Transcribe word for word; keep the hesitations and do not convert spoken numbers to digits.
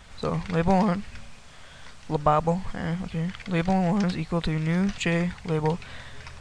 So label one, label, eh, okay, label one is equal to new j label